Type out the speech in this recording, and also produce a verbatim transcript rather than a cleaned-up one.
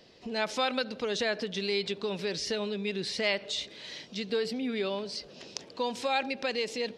Na forma do projeto de lei de conversão número sete de dois mil e onze, conforme parecer